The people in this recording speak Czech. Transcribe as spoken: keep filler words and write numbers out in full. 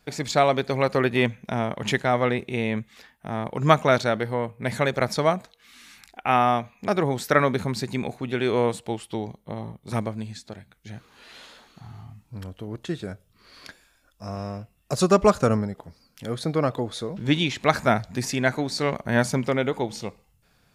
bych si přál, aby tohleto lidi očekávali i od makléře, aby ho nechali pracovat. A na druhou stranu bychom se tím ochudili o spoustu o zábavných historek. Že? No to určitě. A, a co ta plachta, Dominiku? Já už jsem to nakousl. Vidíš, plachta, ty jsi ji nakousl a já jsem to nedokousl.